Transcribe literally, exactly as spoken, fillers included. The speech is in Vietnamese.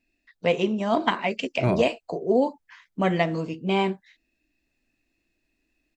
Và em nhớ mãi cái cảm Ờ. giác của mình là người Việt Nam.